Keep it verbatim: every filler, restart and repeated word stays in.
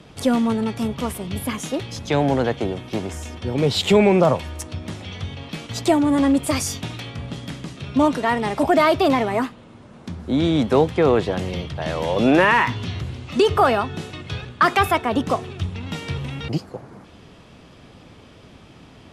卑怯者の転校生三橋。卑怯者だけ欲求です。いやおめえ卑怯者だろ。卑怯者の三橋、文句があるならここで相手になるわよ。いい度胸じゃねえかよ女。リコよ、赤坂リコ。リコ。